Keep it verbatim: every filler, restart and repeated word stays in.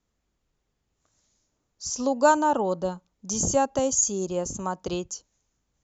слуга народа десятая серия смотреть